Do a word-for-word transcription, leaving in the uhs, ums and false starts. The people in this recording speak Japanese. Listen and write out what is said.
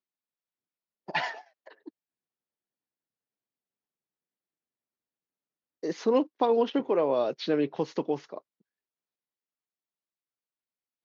え、そのパンオショコラはちなみにコストコっすか？